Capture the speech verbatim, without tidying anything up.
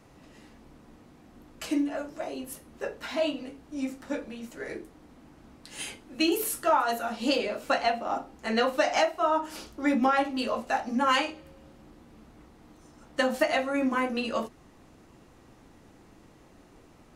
can erase the pain you've put me through. These scars are here forever, and they'll forever remind me of that night. They'll forever remind me of